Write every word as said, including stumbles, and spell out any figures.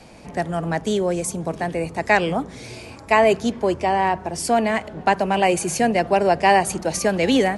normativo, y es importante destacarlo. Cada equipo y cada persona va a tomar la decisión de acuerdo a cada situación de vida.